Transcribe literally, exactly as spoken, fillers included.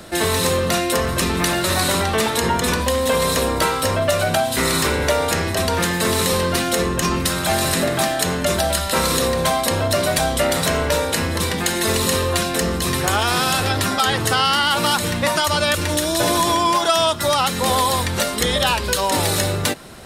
Caramba, estaba, estaba de puro coaco mirando